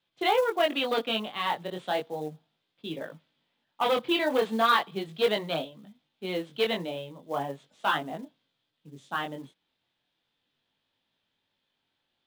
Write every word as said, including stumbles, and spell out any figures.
Today we're going to be looking at the disciple Peter. Although Peter was not his given name, his given name was Simon. He was Simon's